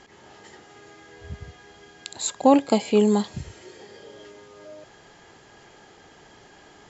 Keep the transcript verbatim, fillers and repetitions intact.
сколько фильма